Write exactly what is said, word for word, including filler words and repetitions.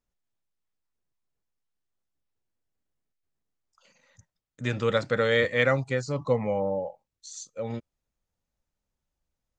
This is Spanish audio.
De Honduras, pero e- era un queso como s- un